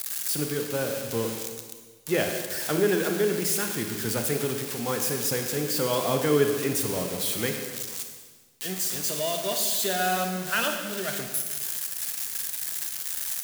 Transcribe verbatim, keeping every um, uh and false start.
It's going to be up there, but yeah, I'm going to I'm going to be snappy because I think other people might say the same thing. So I'll, I'll go with Interlagos for me. Interlagos, um, Hannah, what do you reckon?